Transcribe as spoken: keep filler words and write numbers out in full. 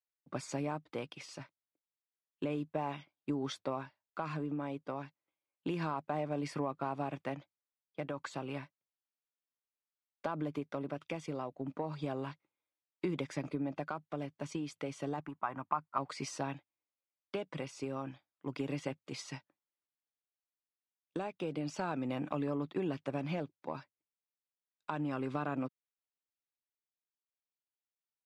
kaupassa ja apteekissa. Leipää, juustoa, kahvimaitoa, lihaa päivällisruokaa varten ja doksalia. Tabletit olivat käsilaukun pohjalla, yhdeksänkymmentä kappaletta siisteissä läpipainopakkauksissaan. Depressioon, luki reseptissä. Lääkkeiden saaminen oli ollut yllättävän helppoa. Anja oli varannut